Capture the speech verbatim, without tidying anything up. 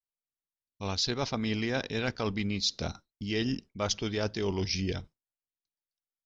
La seva família era calvinista i ell va estudiar teologia.